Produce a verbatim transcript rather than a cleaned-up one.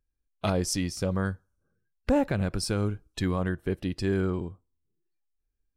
I See Summer, back on episode two hundred fifty-two.